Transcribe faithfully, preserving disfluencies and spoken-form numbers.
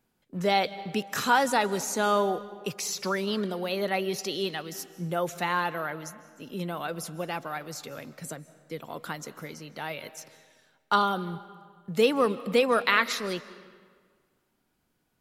that because I was so extreme in the way that I used to eat, and I was no fat, or I was, you know, I was whatever I was doing, because I did all kinds of crazy diets, um, they were they were actually